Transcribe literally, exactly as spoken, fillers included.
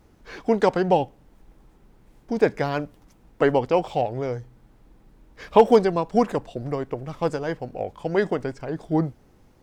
คุณกลับไปบอกผู้จัดการไปบอกเจ้าของเลยเขาควรจะมาพูดกับผมโดยตรงถ้าเขาจะไล่ผมออกเขาไม่ควรจะใช้คุณ